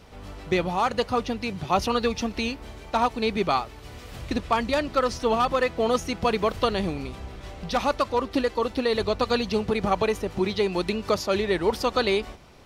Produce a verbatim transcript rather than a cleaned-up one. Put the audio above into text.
व्यवहार देखाउछंती भाषण देउछंती ताहाकु नै विवाद किंतु पांड्यानकर स्वभाव रे कोनोसी परिवर्तन हेउनी जहा तो करुथिले करुथिले गतकाली जोंपरी भाबरे से पुरी जाई मोदी शैली रे रोड शो कले